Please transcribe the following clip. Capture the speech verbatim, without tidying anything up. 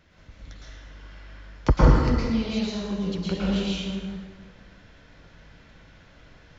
Депрессия.